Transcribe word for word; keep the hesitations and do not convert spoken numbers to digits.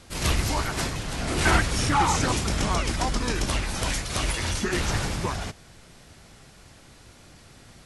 That shot! Shut the car! Coming in! Engaging front!